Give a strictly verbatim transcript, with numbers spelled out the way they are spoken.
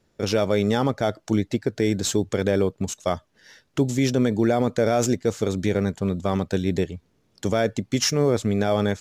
държава и няма как политиката ѝ да се определя от Москва. Тук виждаме голямата разлика в разбирането на двамата лидери. Това е типично разминаване в